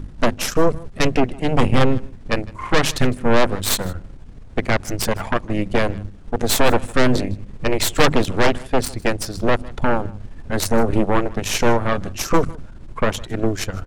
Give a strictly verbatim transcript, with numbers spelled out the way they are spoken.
That truth entered into him and crushed him forever, sir, the captain said hotly again, with a sort of frenzy, and he struck his right fist against his left palm, as though he wanted to show how the truth crushed Ilusha.